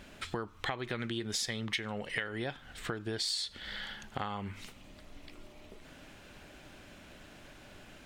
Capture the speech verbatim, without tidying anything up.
we're probably going to be in the same general area for this um,